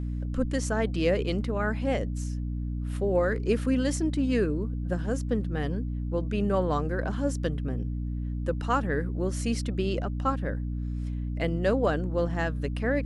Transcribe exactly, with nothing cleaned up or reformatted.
put this idea into our heads. For if we listen to you, the husbandman will be no longer a husbandman. The potter will cease to be a potter, and no one will have the character